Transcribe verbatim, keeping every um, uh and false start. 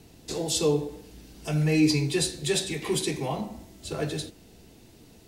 It's also amazing, just, just the acoustic one. So I just